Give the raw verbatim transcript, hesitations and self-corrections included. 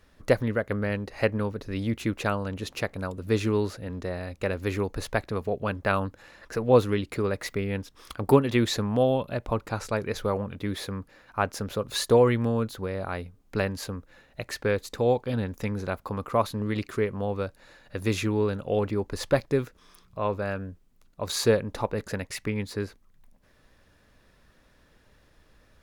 Definitely recommend heading over to the YouTube channel and just checking out the visuals and uh, get a visual perspective of what went down, because it was a really cool experience. I'm going to do some more uh, podcasts like this where I want to do some, add some sort of story modes where I blend some experts talking and things that I've come across and really create more of a, a visual and audio perspective of um of certain topics and experiences.